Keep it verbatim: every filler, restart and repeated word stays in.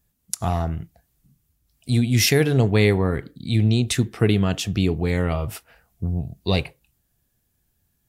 um, you you shared in a way where you need to pretty much be aware of like